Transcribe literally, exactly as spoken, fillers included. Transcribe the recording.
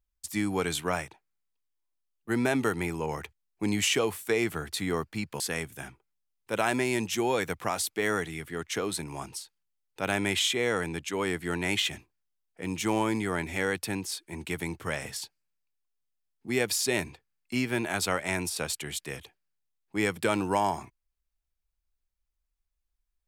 do what is right. Remember me, Lord, when you show favor to your people. Save them, that I may enjoy the prosperity of your chosen ones, that I may share in the joy of your nation and join your inheritance in giving praise. We have sinned, even as our ancestors did. We have done wrong.